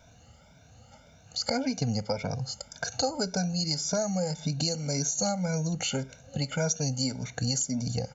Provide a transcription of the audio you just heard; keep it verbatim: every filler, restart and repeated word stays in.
Скажите мне, пожалуйста, кто в этом мире самая офигенная и самая лучшая прекрасная девушка, если не я?